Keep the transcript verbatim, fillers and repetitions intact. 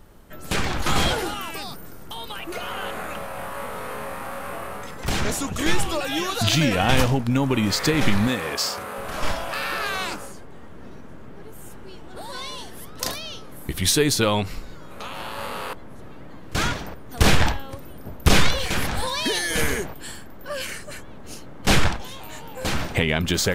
Gee, I hope nobody is taping this. If you say so. Hey, I'm just